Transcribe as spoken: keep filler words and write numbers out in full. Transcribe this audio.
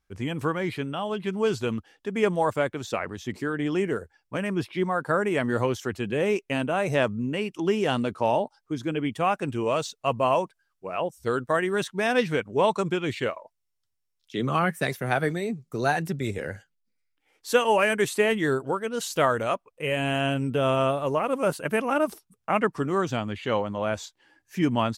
with the information, knowledge, and wisdom to be a more effective cybersecurity leader. My name is G. Mark Hardy. I'm your host for today, and I have Nate Lee on the call, who's going to be talking to us about, well, third-party risk management. Welcome to the show. G. Mark, thanks for having me. Glad to be here. So I understand you're working a startup, and uh, a lot of us, I've had a lot of entrepreneurs on the show in the last few months,